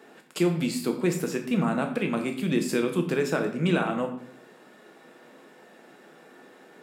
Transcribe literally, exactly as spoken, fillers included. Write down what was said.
che ho visto questa settimana prima che chiudessero tutte le sale di Milano